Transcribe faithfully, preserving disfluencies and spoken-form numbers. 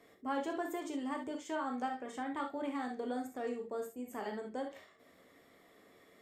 भाजपचे जिल्हाध्यक्ष आमदार प्रशांत ठाकूर हे आंदोलन स्थळी उपस्थित झाल्यानंतर